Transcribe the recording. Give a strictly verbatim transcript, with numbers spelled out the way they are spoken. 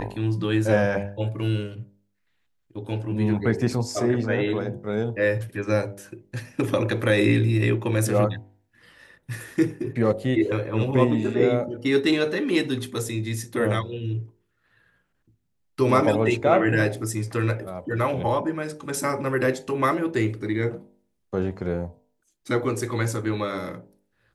Daqui uns dois anos eu É, compro um, eu compro um um videogame, PlayStation falo que é seis, pra né, pra, ele. pra ele. É, exato. Eu falo que é pra ele e aí eu começo a jogar. Pior, pior E que É é um eu hobby também, perdia porque eu tenho até medo, tipo assim, de se tornar ah, um. Tomar uma meu válvula de tempo, na escape. verdade. Tipo assim, se tornar, Ah, pode tornar um crer, hobby, mas começar, na verdade, tomar meu tempo, tá ligado? pode crer. Sabe quando você começa a ver uma.